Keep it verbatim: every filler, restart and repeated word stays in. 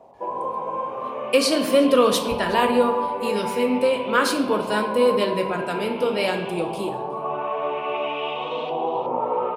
Es el centro hospitalario y docente más importante del departamento de Antioquia.